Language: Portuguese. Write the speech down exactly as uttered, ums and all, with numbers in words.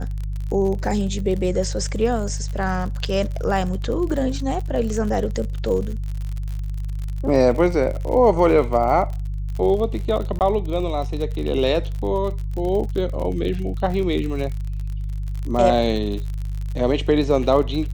o carrinho de bebê das suas crianças, pra, porque lá é muito grande, né? Pra eles andarem o tempo todo. É, pois é. Ou eu vou levar, ou vou ter que acabar alugando lá, seja aquele elétrico ou, ou, ou mesmo o carrinho mesmo, né? Mas é. realmente pra eles andar o dia